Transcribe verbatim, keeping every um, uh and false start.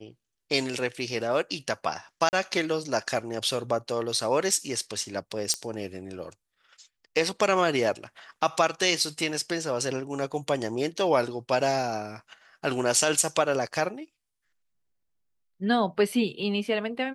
en el refrigerador y tapada para que los, la carne absorba todos los sabores y después sí la puedes poner en el horno. Eso para marearla. Aparte de eso, ¿tienes pensado hacer algún acompañamiento o algo para alguna salsa para la carne? No, pues sí, inicialmente